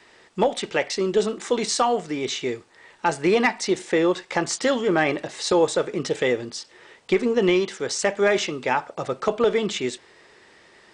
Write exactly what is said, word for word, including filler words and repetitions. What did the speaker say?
Multiplexing doesn't fully solve the issue, as the inactive field can still remain a source of interference, giving the need for a separation gap of a couple of inches.